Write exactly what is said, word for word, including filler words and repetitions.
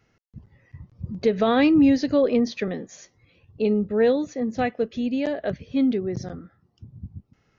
Divine musical instruments in Brill's Encyclopedia of Hinduism.